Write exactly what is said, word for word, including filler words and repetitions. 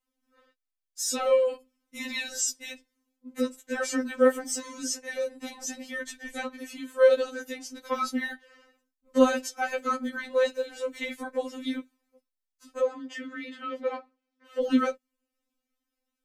So it is, it, there are certainly references and things in here to be found if you've read other things in the Cosmere, but I have gotten the green light that it's okay for both of you um, to read who have not fully read